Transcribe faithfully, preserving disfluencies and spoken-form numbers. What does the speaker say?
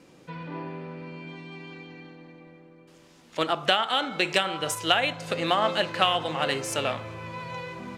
Und ab da an begann das Leid für Imam al-Kadhim a.s.